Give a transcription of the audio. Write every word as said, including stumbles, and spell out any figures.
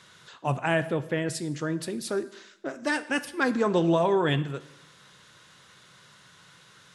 of A F L Fantasy and Dream Team. So that that's maybe on the lower end of the